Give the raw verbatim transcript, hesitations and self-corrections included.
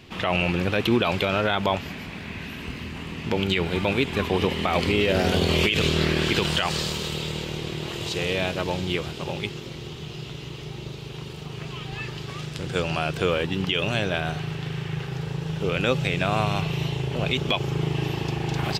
trồng mà mình có thể chủ động cho nó ra bông. Bông nhiều hay bông ít thì phụ thuộc vào cái uh, kỹ thuật kỹ thuật trồng, sẽ ra bông nhiều và bông ít. Thường thường mà thừa dinh dưỡng hay là thừa nước thì nó rất là ít bông, nó